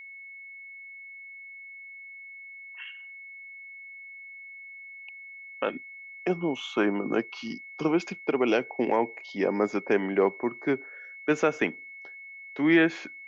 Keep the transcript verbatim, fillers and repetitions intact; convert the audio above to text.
Mano, eu não sei, mano. Aqui, talvez tipo trabalhar com algo que amas até melhor, porque pensa assim, tu ias